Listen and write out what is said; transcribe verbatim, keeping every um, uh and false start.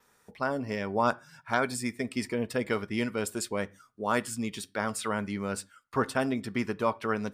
plan here? Why? How does he think he's going to take over the universe this way? Why doesn't he just bounce around the universe pretending to be the Doctor in the